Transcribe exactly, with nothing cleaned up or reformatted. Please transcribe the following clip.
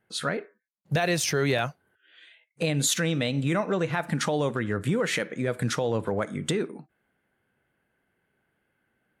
right? That is true, yeah. In streaming, you don't really have control over your viewership, but you have control over what you do.